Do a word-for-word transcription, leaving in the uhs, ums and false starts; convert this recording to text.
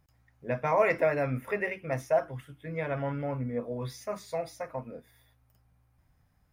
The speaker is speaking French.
La parole est à Madame Frédérique Massat, pour soutenir l'amendement numéro cinq cent cinquante-neuf.